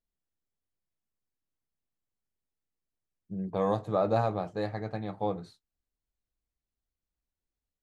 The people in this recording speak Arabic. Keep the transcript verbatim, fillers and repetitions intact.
انت لو رحت بقى دهب هتلاقي حاجة تانية خالص.